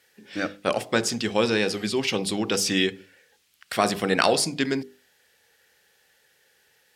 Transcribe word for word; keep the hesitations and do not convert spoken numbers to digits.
Ja. Weil oftmals sind die Häuser ja sowieso schon so, dass sie quasi von den Außendimensionen